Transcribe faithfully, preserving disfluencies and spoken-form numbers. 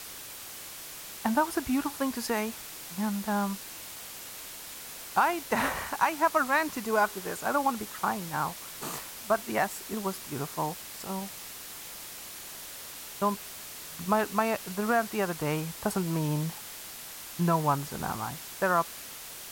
And that was a beautiful thing to say. And um, I, I have a rant to do after this. I don't want to be crying now. But yes, it was beautiful. So don't my my the rant the other day doesn't mean no one's an ally. There are